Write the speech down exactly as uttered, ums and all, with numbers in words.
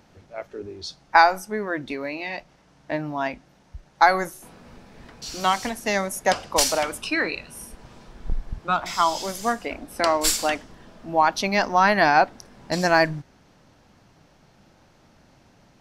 after these? As we were doing it, and like, I was not going to say I was skeptical, but I was curious about how it was working. So I was like watching it line up, and then I'd